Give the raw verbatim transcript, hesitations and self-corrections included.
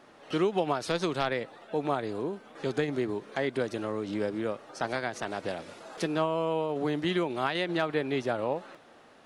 သူတို့ပေါ်မှာဆွဲဆိုထားတဲ့ပုံမှန်တွေကိုရုပ်သိမ်းပေးဖို့အဲ့ဒီအတွက်ကျွန်တော်တို့ရည်ရွယ်ပြီးတော့စံခါကဆန္ဒပြတာပဲကျွန်တော်ဝင်ပြီးတော့၅ရက်မြောက်တဲ့နေ့ကျတော့